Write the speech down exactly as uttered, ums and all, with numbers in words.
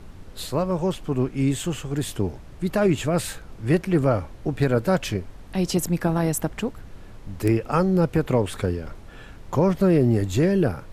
Слава Господу Иисусу Христу! Вітають вас ветліва у передачі Ojciec Mikołaj Ostapczuk, dy Anna Piotrowska. Кожна неділя